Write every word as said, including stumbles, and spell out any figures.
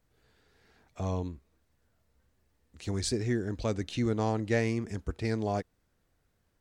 Um, can we sit here and play the QAnon game and pretend like